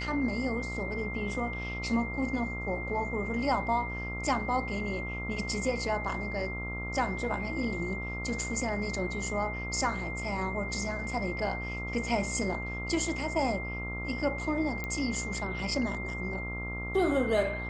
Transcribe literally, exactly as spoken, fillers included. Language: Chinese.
它没有所谓的，比如说什么固定的火锅或者说料包、酱包给你，你直接只要把那个酱汁往上一淋，就出现了那种就是说上海菜啊或者浙江菜的一个一个菜系了。就是它在一个烹饪的技术上还是蛮难的。对对对，